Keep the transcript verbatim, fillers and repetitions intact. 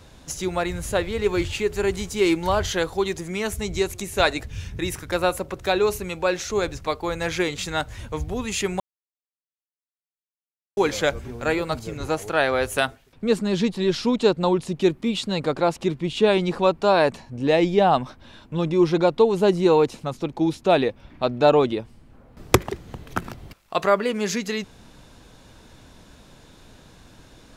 У Марины Савельевой четверо детей. Младшая ходит в местный детский садик. Риск оказаться под колесами большой, обеспокоенная женщина. В будущем больше. Район активно застраивается. Местные жители шутят, на улице Кирпичной как раз кирпича и не хватает для ям. Многие уже готовы заделывать, настолько устали от дороги. О проблеме жителей